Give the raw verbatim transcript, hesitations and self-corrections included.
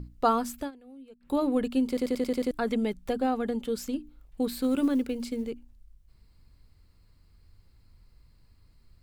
పాస్తాను ఎక్కువ ఉడికించి అది మెత్తగా అవడం చూసి ఉస్సూరుమనిపించింది.